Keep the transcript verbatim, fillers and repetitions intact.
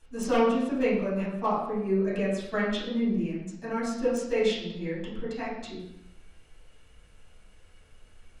The soldiers of England have fought for you against French and Indians and are still stationed here to protect you.